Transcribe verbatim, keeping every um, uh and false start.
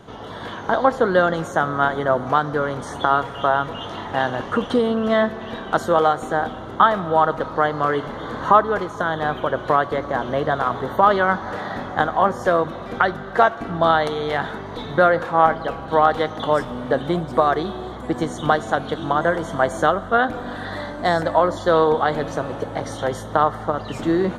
I'm also learning some uh, you know Mandarin stuff uh, and uh, cooking, uh, as well as uh, I'm one of the primary hardware designer for the project uh, Nathan Amplifier, and also I got my uh, very hard uh, project called the Link Body, which is my subject matter is myself, uh, and also I have some extra stuff uh, to do